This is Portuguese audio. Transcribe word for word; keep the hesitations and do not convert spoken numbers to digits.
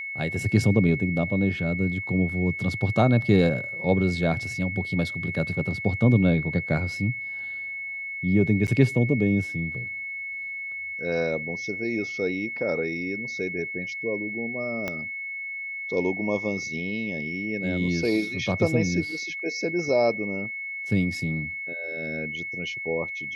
Aí tem essa questão também, eu tenho que dar uma planejada de como eu vou transportar, né? Porque é, obras de arte, assim, é um pouquinho mais complicado você ficar transportando, né? Qualquer carro, assim. E eu tenho que ver essa questão também, assim, velho. É bom você ver isso aí, cara. Aí, não sei, de repente tu aluga uma, tu aluga uma vanzinha aí, né? Não sei, Isso, eu existe tava também pensando serviço nisso. especializado, né? Sim, sim. É, de transporte